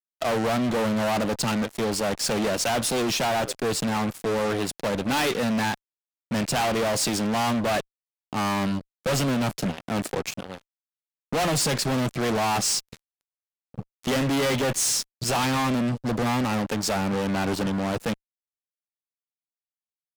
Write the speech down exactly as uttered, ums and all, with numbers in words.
a run going a lot of the time, it feels like. So yes, absolutely shout out to Grayson Allen for his play tonight and that mentality all season long, but um, wasn't enough tonight, unfortunately. one oh six one oh three loss. The N B A gets Zion and LeBron. I don't think Zion really matters anymore. I think